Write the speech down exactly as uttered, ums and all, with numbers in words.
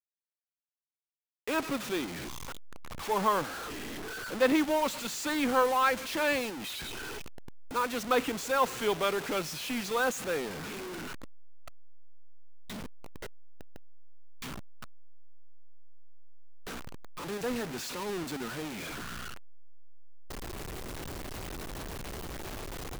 empathy for her, and that he wants to see her life changed. Not just make himself feel better because she's less than. I mean, they had the stones in their hand.